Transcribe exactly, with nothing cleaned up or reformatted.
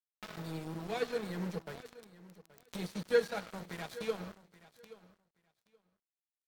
ni uruguayo ni de muchos países. Y existió esa cooperación